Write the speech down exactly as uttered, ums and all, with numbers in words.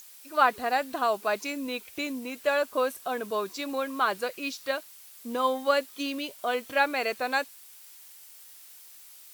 वाठारांत धांवपाची निखटी नितळ खोस अणभवची म्हूण म्हाजो इश्ट णव्वद किमी अल्ट्रा मॅरेथॉनांत